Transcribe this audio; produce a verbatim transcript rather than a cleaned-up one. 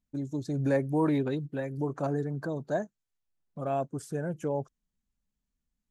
बिल्कुल सही, black board ही है भाई। ब्लैक बोर्ड काले रंग का होता है और आप उससे ना चौक